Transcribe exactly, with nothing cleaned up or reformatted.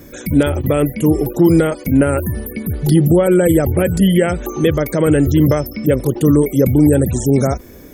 na bantu kuna na Dibwala ya Badia meba kama na Ndimba ya Nkotolo ya Bunya na Kizunga